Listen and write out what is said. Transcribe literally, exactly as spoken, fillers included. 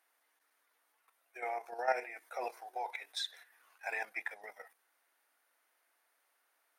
There are a variety of colorful orchids at Ambika River.